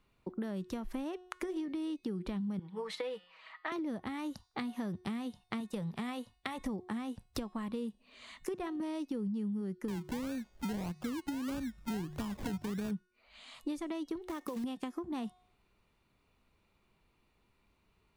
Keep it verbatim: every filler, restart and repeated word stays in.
Cuộc đời cho phép cứ yêu đi dù rằng mình ngu si. Ai lừa ai, ai hờn ai, ai giận ai, ai thù ai, cho qua đi. Cứ đam mê dù nhiều người cười ghê, và cứ đi lên dù ta không cô đơn. Và sau đây chúng ta cùng nghe ca khúc này.